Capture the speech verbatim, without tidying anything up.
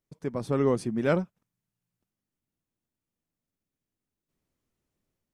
¿Te pasó algo similar?